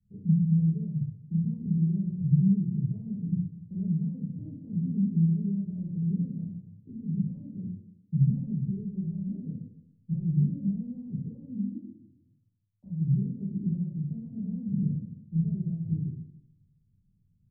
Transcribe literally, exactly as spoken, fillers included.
Want ja, de grap is wel dat hoe moeilijk te vangen is. En wat wij constant doen in Nederland, maar ook in Amerika, is het bekijken door het beeld dat wij hebben. Wij willen bijna hetzelfde zien als het beeld dat de Iraakse staat naar buiten brengt. En dat is eigenlijk het.